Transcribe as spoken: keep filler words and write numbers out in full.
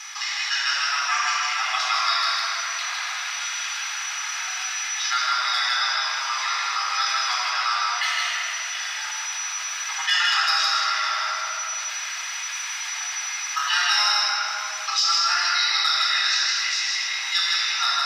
Tersangka ini letaknya di sisi sisi, dia bilang